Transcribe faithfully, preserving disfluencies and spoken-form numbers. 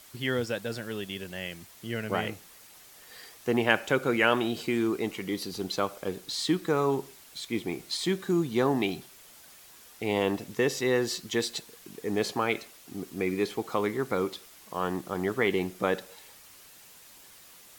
heroes that doesn't really need a name. You know what I right. mean? Then you have Tokoyami, who introduces himself as Suko, excuse me, Tsukuyomi. And this is just, and this might, maybe this will color your vote on, on your rating, but